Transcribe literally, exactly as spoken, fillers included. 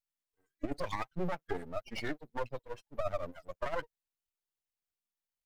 Je to háklivá téma, čiže je to možno trošku náhrané, ale práve